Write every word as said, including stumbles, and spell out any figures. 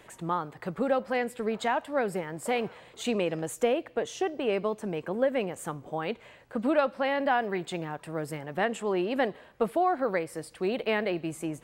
Next month, Caputo plans to reach out to Roseanne, saying she made a mistake but should be able to make a living at some point. Caputo planned on reaching out to Roseanne eventually, even before her racist tweet and A B C's